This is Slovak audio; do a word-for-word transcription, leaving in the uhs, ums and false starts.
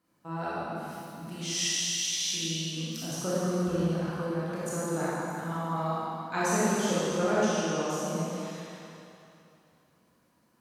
vyšší skleníkový plyn, ako je napríklad cé o dva. Aj z takýchto štruktúr, čiže vlastne